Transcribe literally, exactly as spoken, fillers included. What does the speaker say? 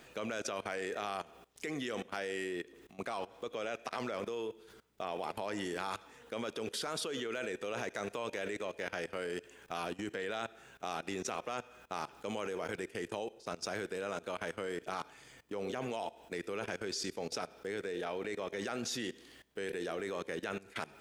咁咧就係啊經驗係唔夠，不過咧膽量都啊還可以嚇。咁啊仲生需要咧嚟到咧係更多嘅呢個嘅係去啊預備啦、啊練習啦啊。咁我哋為佢哋祈禱，神使佢哋咧能夠係去啊用音樂嚟到咧係去侍奉神，俾佢哋有呢個嘅恩賜，俾佢哋有呢個嘅殷勤。